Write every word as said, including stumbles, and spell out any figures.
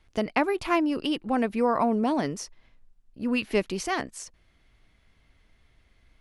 then every time you eat one of your own melons, you eat fifty cents.